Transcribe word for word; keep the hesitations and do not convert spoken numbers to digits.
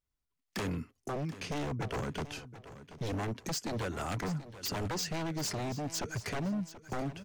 Denn Umkehr bedeutet, jemand ist in der Lage, sein bisheriges Leben zu erkennen und